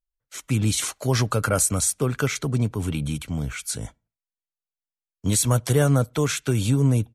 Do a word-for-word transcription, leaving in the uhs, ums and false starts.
впились в кожу как раз настолько, чтобы не повредить мышцы. Несмотря на то, что юный